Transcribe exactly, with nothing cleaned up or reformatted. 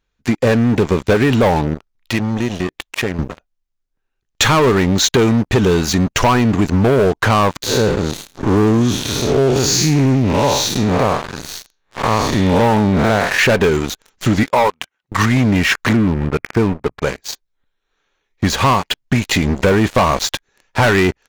the end of a very long, dimly lit chamber. Towering stone pillars entwined with more carved stairs rose long shadows through the odd, greenish gloom that filled the place. His heart beating very fast, Harry